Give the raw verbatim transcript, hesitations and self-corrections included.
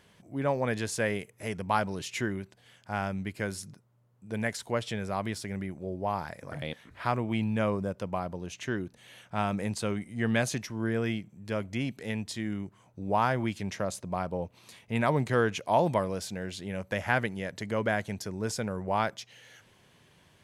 we don't want to just say, hey, the Bible is truth, um, because the next question is obviously going to be, well, why? Like, right. How do we know that the Bible is truth? Um, and so your message really dug deep into why we can trust the Bible. And I would encourage all of our listeners, you know, if they haven't yet, to go back and to listen or watch